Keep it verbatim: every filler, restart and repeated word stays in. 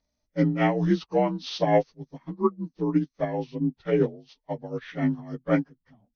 and now he's gone south with one hundred thirty thousand tails of our Shanghai bank account.